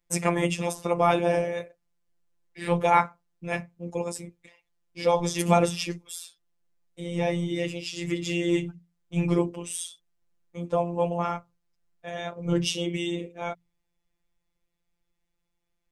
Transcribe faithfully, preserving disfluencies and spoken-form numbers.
Basicamente, nosso trabalho é jogar, né? Vamos colocar assim, jogos de vários tipos. E aí a gente divide em grupos. Então, vamos lá. É, o meu time,